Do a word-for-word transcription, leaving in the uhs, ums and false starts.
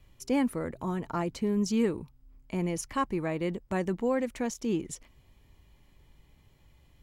Stanford on iTunes U, and is copyrighted by the Board of Trustees.